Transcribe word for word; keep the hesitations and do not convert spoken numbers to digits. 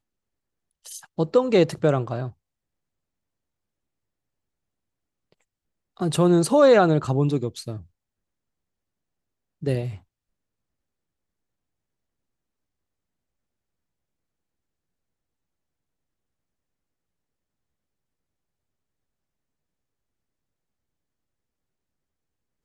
어떤 게 특별한가요? 아, 저는 서해안을 가본 적이 없어요. 네.